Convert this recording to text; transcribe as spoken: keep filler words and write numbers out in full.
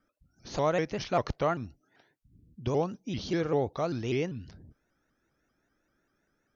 Svaret til slakteren, da han ikke råka len.